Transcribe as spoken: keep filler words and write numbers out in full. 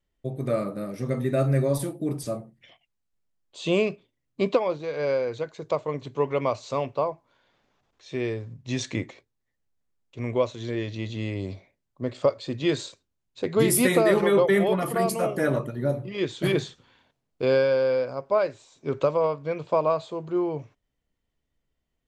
Um pouco da, da jogabilidade do negócio eu curto, sabe? Sim. Então, é, já que você está falando de programação e tal, que você disse que, que não gosta de, de, de- como é que, fa- que se diz? Você que De estender evita o jogar meu o tempo na jogo para frente da não. tela, tá ligado? Isso, isso. É, rapaz, eu tava vendo falar sobre o,